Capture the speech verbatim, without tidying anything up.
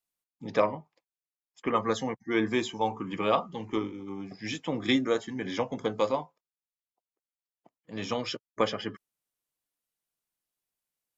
littéralement. Parce que l'inflation est plus élevée souvent que le livret A. Donc, euh, juste on grille de la thune, mais les gens comprennent pas ça. Et les gens ne vont pas chercher plus.